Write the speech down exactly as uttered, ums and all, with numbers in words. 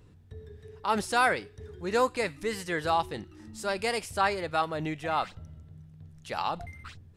I'm sorry, we don't get visitors often, so I get excited about my new job. Job?